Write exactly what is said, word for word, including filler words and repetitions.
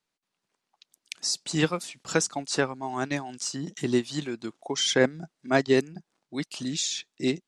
Spire fut presque entièrement anéantie et les villes de Cochem, Mayen, Wittlich et